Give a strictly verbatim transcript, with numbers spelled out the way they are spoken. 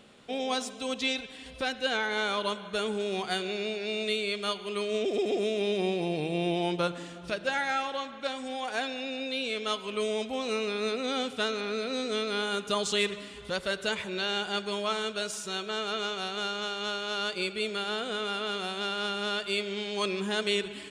وازدجر فدعا ربه أني مغلوب فدعا ربه أني مغلوب فانتصر ففتحنا أبواب السماء بماء منهمر